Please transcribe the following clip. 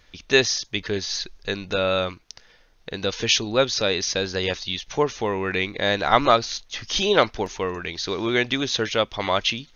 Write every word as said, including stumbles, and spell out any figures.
like this, because in the in the official website it says that you have to use port forwarding, and I'm not too keen on port forwarding. So what we're going to do is search up Hamachi,